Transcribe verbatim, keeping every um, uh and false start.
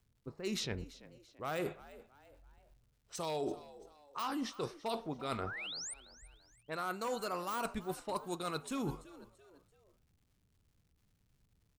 conversation, right? So I used to fuck with Gunna, and I know that a lot of people fuck with Gunna too.